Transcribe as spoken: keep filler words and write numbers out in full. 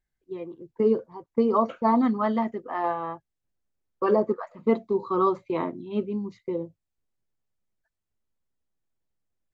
يعني هتبي اوف فعلا، ولا هتبقى ولا هتبقى سافرت وخلاص؟ يعني هي دي المشكلة.